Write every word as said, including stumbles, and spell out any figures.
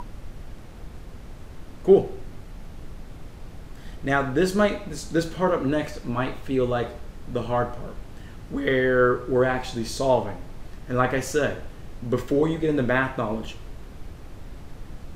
Cool. Now this might this, this part up next might feel like the hard part, where we're actually solving. And like I said, before you get into math knowledge,